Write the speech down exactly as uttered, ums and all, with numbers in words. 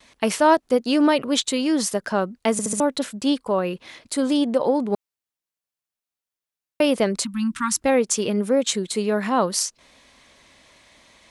I thought that you might wish to use the cub as a sort of decoy to lead the old one. Pray them to bring prosperity and virtue to your house.